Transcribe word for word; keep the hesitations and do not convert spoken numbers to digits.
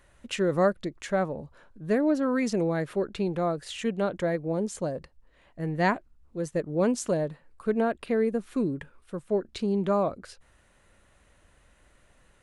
Nature of Arctic travel, there was a reason why fourteen dogs should not drag one sled, and that was that one sled could not carry the food for fourteen dogs.